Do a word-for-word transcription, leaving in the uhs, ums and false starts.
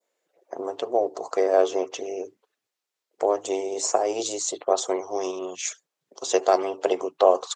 É muito bom porque a gente pode sair de situações ruins. Você tá no emprego tóxico,